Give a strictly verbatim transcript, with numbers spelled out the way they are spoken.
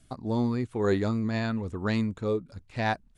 Lonely for a young man with a raincoat, a cat,